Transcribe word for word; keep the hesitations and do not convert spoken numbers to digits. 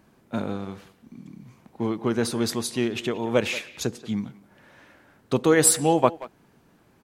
kvůli té souvislosti ještě o verš předtím. Toto je smlouva,